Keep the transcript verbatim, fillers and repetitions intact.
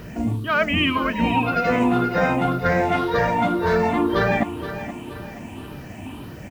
Я милую.